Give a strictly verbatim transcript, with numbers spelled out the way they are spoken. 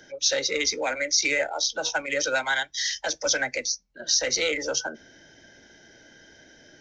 segell. Igualment, si les famílies ho demanen, es posen aquests segells o se'n